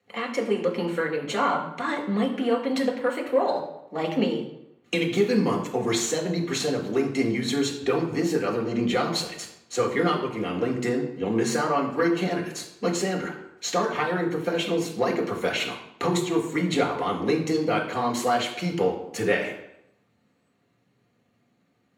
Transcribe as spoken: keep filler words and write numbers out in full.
actively looking for a new job, but might be open to the perfect role, like me. In a given month, over seventy percent of LinkedIn users don't visit other leading job sites. So if you're not looking on LinkedIn, you'll miss out on great candidates, like Sandra. Start hiring professionals like a professional. Post your free job on linkedin dot com slash people today.